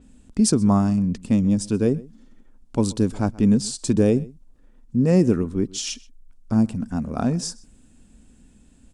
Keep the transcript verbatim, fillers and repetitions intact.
Peace of mind came yesterday, positive happiness today, neither of which I can analyze.